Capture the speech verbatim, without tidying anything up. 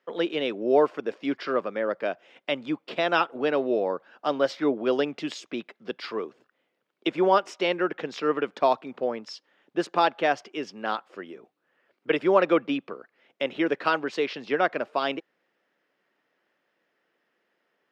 currently in a war for the future of America, and you cannot win a war unless you're willing to speak the truth. If you want standard conservative talking points, this podcast is not for you. But if you want to go deeper and hear the conversations you're not going to find